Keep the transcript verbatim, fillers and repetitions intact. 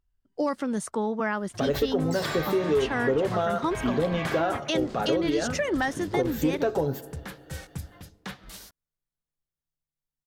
or from the school where I was teaching, como una especie de church, broma or from irónica and, o parodia, and it is true, most of them con cierta did.